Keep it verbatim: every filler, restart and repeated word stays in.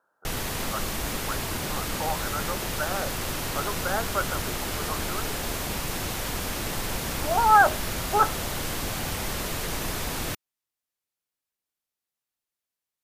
And I look bad. I look bad for some people for not doing it. Why? What?